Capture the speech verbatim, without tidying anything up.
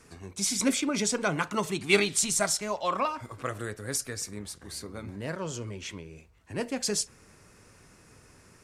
Ty jsi nevšiml, že jsem dal na knoflík vyryt císařského orla? Opravdu je to hezké svým způsobem. Nerozumíš mi. Hned jak se...